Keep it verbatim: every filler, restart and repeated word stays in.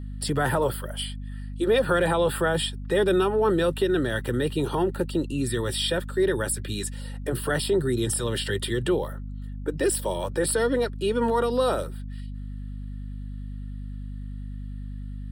To you by HelloFresh. You may have heard of HelloFresh. They're the number one meal kit in America, making home cooking easier with chef-created recipes and fresh ingredients delivered straight to your door. But this fall, they're serving up even more to love.